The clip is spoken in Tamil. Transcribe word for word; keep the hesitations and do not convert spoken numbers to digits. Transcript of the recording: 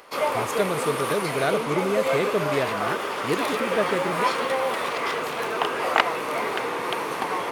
கஸ்டமர் சொல்றதை உங்களால பொறுமையா கேட்க முடியாதுன்னா எதுக்கு ஃபீட்பேக் கேட்குறீங்க?